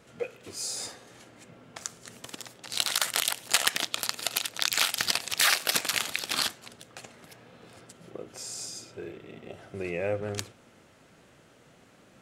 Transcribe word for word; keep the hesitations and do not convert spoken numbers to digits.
base. Let's see, Lee Evans.